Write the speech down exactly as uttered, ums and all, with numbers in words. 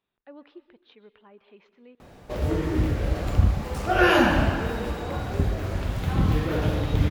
I will keep it, she replied hastily.